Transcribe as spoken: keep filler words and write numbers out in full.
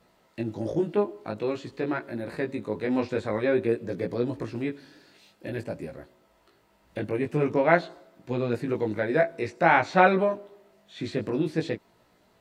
en conjunto a todo el sistema energético que hemos desarrollado y que, del que podemos presumir en esta tierra. El proyecto del Cogas, puedo decirlo con claridad, está a salvo si se produce ese